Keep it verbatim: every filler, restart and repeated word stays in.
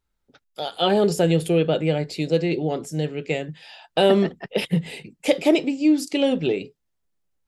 I understand your story about the iTunes. I did it once, never again. Um, can, can it be used globally?